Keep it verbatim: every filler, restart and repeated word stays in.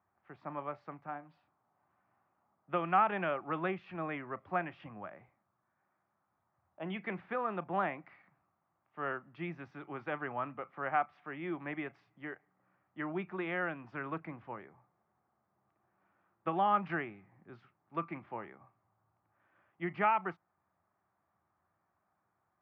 for some of us sometimes, though not in a relationally replenishing way. And you can fill in the blank. For Jesus, it was everyone, but perhaps for you, maybe it's your, your weekly errands are looking for you. The laundry is looking for you. Your job